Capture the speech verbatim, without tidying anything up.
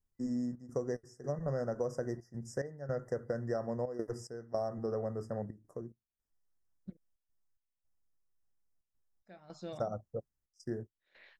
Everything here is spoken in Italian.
Ti dico che secondo me è una cosa che ci insegnano e che apprendiamo noi osservando da quando siamo piccoli. Caso. Esatto, sì.